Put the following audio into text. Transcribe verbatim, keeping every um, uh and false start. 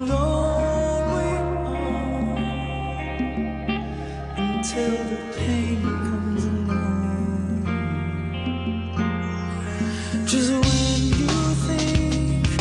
lonely until the pain comes along. Just